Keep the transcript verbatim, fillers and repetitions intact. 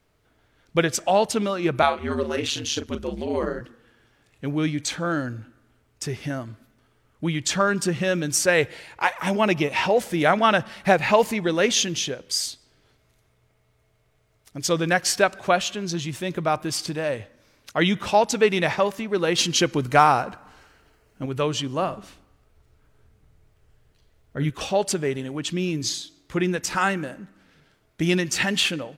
But it's ultimately about your relationship with the Lord, and will you turn to him? Will you turn to him and say, I, I want to get healthy. I want to have healthy relationships. And so the next step questions as you think about this today. Are you cultivating a healthy relationship with God and with those you love? Are you cultivating it, which means putting the time in, being intentional,